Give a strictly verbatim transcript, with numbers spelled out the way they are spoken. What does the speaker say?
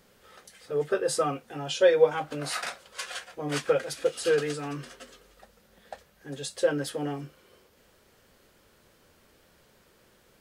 So we'll put this on and I'll show you what happens when we put, let's put two of these on and just turn this one on.